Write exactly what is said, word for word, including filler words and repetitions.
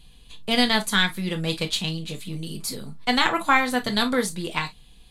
in enough time for you to make a change if you need to. And that requires that the numbers be accurate.